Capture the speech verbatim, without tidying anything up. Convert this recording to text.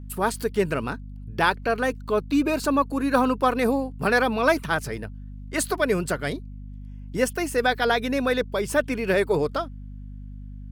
स्वास्थ्य केन्द्रमा डाक्टरलाई कति बेरसम्म कुरिरहनु पर्ने हो भनेर मलाई थाहा छैन। यस्तो पनि हुन्छ कहीँ? यस्तै सेवाका लागि नै मैले पैसा तिरिरहेको हो त?